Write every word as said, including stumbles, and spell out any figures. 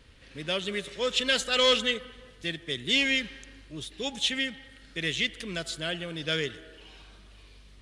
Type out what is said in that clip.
Мы должны быть очень осторожны, терпеливы, уступчивы перед жидким национального недоверия.